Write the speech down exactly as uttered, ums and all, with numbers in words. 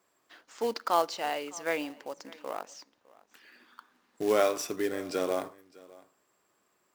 Food culture is very important for us. Well, Sabina and Jara,